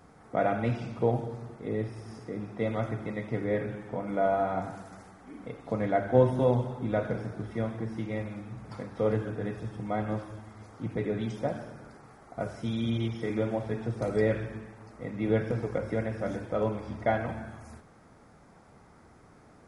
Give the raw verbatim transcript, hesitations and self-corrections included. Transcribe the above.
para México es el tema que tiene que ver con, la, eh, con el acoso y la persecución que siguen defensores de derechos humanos y periodistas. Así se lo hemos hecho saber en diversas ocasiones al Estado mexicano.